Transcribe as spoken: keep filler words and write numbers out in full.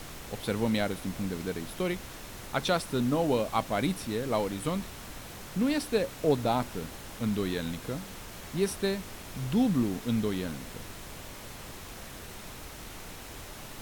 observăm iarăși din punct de vedere istoric, această nouă apariție la orizont nu este odată îndoielnică, este dublu îndoielnică.